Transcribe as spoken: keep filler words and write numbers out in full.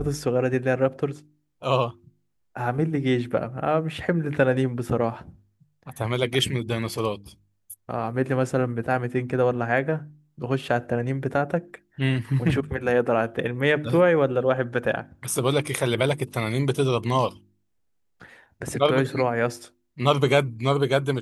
الصغيرة دي اللي هي الرابتورز. اه. هعمل لي جيش بقى، أنا مش حمل تنانين بصراحة. هتعمل لك جيش من الديناصورات. اعمل لي مثلا بتاع ميتين كده ولا حاجة، نخش على التنانين بتاعتك مم. ونشوف مين اللي هيقدر على التاني، المية بتوعي ولا الواحد بتاعك. بس بقول لك ايه، خلي بالك التنانين بتضرب نار. بس نار بتوعي ب... صراع يا اسطى. نار بجد، نار بجد.